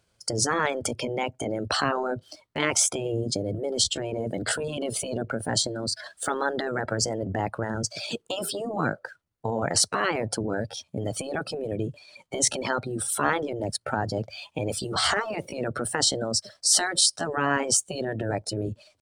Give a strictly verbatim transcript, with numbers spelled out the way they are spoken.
designed to connect and empower backstage and administrative and creative theater professionals from underrepresented backgrounds. If you work or aspire to work in the theater community, this can help you find your next project. And if you hire theater professionals, search the RISE Theater Directory